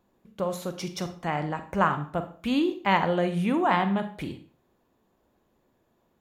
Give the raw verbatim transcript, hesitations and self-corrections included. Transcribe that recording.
piuttosto cicciottella, plump, P L U M P.